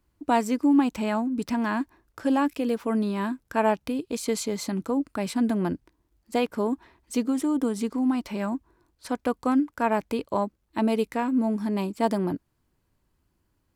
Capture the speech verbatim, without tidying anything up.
बाजिगु मायथाइयाव बिथाङा खोला केलिफ'र्निया काराटे एस'सिएशनखौ गायसनदोंमोन, जायखौ जिगुजौ द'जिगु मायथाइयाव श'ट'कन काराटे अफ आमेरिका मुं होनाय जादोंमोन।